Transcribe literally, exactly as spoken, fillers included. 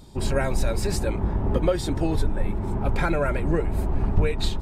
surround sound system, but most importantly, a panoramic roof, which